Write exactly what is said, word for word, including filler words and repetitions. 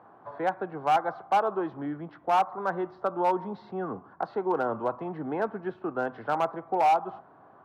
Oferta de vagas para dois mil e vinte e quatro na rede estadual de ensino, assegurando o atendimento de estudantes já matriculados